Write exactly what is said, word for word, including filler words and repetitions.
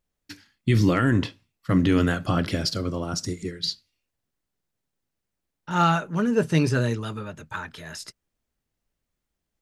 you've learned from doing that podcast over the last eight years? Uh, one of the things that I love about the podcast